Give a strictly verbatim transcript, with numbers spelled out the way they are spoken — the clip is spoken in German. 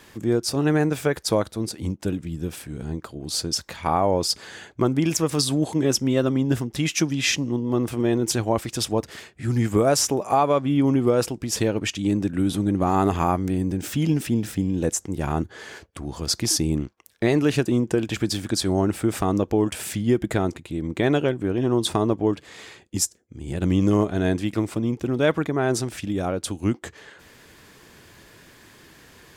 wird, sondern im Endeffekt sorgt uns Intel wieder für ein großes Chaos. Man will zwar versuchen, es mehr oder minder vom Tisch zu wischen und man verwendet sehr häufig das Wort Universal, aber wie Universal bisher bestehende Lösungen waren, haben wir in den vielen, vielen, vielen letzten Jahren durchaus gesehen. Endlich hat Intel die Spezifikation für Thunderbolt vier bekannt gegeben. Generell, wir erinnern uns, Thunderbolt ist mehr oder minder eine Entwicklung von Intel und Apple gemeinsam, viele Jahre zurück.